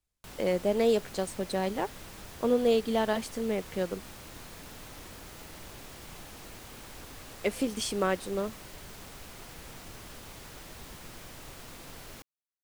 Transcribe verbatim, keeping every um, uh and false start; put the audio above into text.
e, deney yapacağız hocayla. Onunla ilgili araştırma yapıyordum. E, fil dişi macunu.